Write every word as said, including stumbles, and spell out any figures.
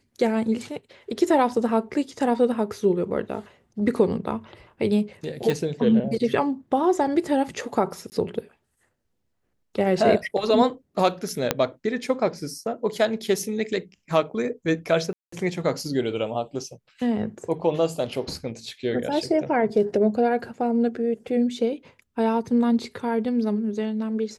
Yani ilişki, iki tarafta da haklı, iki tarafta da haksız oluyor bu arada bir konuda. Hani Ya, o kesinlikle öyle, anlayabilecek bir evet. şey ama bazen bir taraf çok haksız oluyor He, o gerçekten. zaman haklısın. Evet. Bak, biri çok haksızsa o kendi kesinlikle haklı ve karşı taraf kesinlikle çok haksız görüyordur, ama haklısın. Evet. O konuda sen çok sıkıntı çıkıyor Mesela şey gerçekten. fark ettim. O kadar kafamda büyüttüğüm şey hayatımdan çıkardığım zaman üzerinden bir